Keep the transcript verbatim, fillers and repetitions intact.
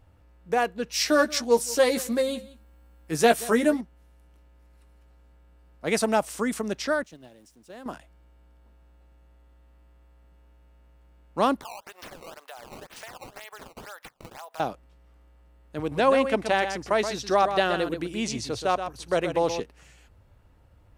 that the church will save me. Is that freedom? I guess I'm not free from the church in that instance, am I? Ron Paul didn't let him die. Family, neighbors, and church would help out. And with, with no, no income tax, tax and prices, prices drop down, down, it would be easy, so stop spreading bullshit.